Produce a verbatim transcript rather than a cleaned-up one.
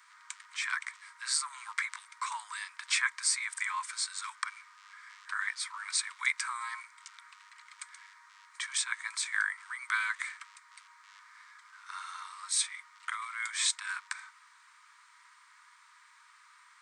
Check. This is the one where people call in to check to see if the office is open. Alright, so we're going to say wait time. Two seconds, hearing, ring back. Uh, let's see, go to step.